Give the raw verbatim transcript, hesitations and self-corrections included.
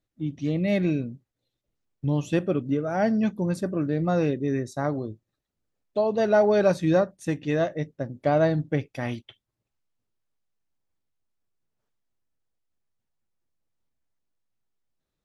y tiene el, no sé, pero lleva años con ese problema de, de desagüe. Todo el agua de la ciudad se queda estancada en Pescadito.